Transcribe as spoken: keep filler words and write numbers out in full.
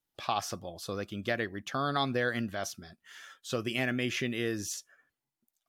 possible so they can get a return on their investment. So the animation is